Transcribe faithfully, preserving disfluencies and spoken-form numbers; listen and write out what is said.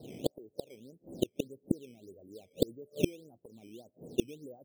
está reuniendo, es que ellos quieren la legalidad, ellos quieren la formalidad, ellos le hacen